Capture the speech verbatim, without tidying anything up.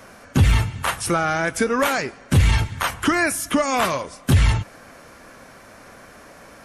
Slide to the right. Crisscross.